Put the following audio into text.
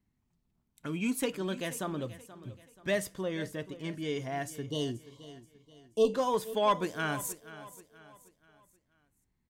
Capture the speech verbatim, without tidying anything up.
And when you take a look at some of the best players that the N B A has today, it goes far beyond.